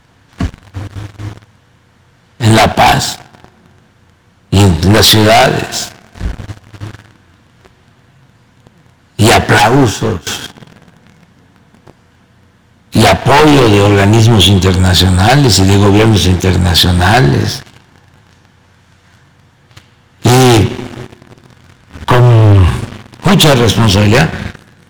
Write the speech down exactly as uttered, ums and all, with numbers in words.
en La Paz y en las ciudades, y aplausos y apoyo de organismos internacionales y de gobiernos internacionales, y con mucha responsabilidad